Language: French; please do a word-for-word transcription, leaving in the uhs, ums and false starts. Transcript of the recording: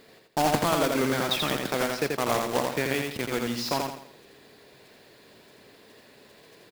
Enfin, l'agglomération est traversée par la voie ferrée qui relie Centre